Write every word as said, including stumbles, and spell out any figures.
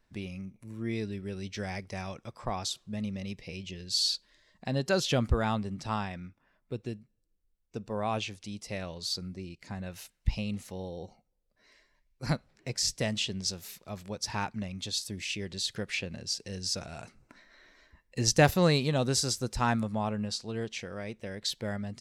being really, really dragged out across many, many pages. And it does jump around in time, but the the barrage of details and the kind of painful extensions of, of what's happening just through sheer description is is uh, is definitely, you know, this is the time of modernist literature, right? They're experimenting